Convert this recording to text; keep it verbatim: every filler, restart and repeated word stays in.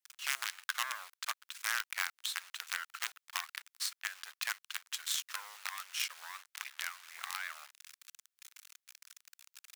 Hugh and Carl tucked their caps into their coat pockets and attempted to stroll nonchalantly down the aisle.